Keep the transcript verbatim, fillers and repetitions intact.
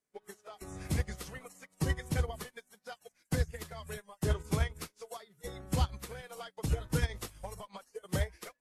Niggas dream of six figures, tell them I'm in this job. Fans can't comprehend my ghetto slang. So why you hating, plotting, planning like a better thing? All about my shit, man.